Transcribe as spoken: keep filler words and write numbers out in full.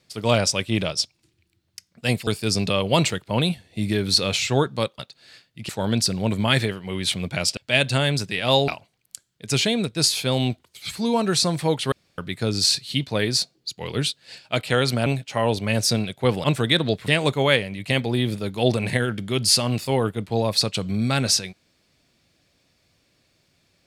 the glass like he does. Thankfully, Earth isn't a one-trick pony. He gives a short but performance in one of my favorite movies from the past, Bad Times at the El. It's a shame that this film flew under some folks' radar because he plays, spoilers, a charismatic Charles Manson equivalent. Unforgettable. Can't look away, and you can't believe the golden-haired good son Thor could pull off such a menacing